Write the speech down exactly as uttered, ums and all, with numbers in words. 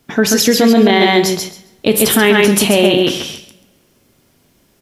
Her sister's on the mend. It's time to take